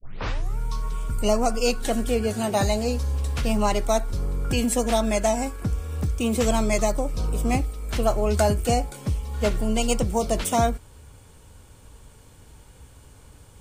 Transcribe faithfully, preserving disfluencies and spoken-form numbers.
लगभग एक चमचे जितना डालेंगे। ये हमारे पास तीन सौ ग्राम मैदा है। तीन सौ ग्राम मैदा को इसमें थोड़ा ऑयल डाल के जब गूंदेंगे तो बहुत अच्छा